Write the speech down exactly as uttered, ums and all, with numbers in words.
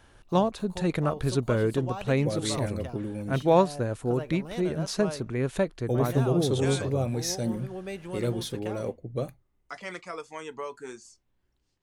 Lot had taken up his abode in the plains of Sodom, and was therefore deeply and sensibly affected by the wars of Sodom. I came to California, bro, because